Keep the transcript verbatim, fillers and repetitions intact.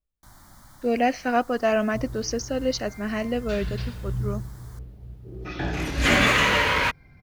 دولت فقط با درآمد دو سه سالش از محل واردات خودرو